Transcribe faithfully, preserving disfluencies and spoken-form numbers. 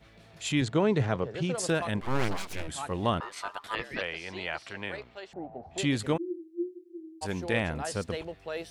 She is going to have a pizza and orange juice for lunch at the cafe in the afternoon. She is going to and dance at the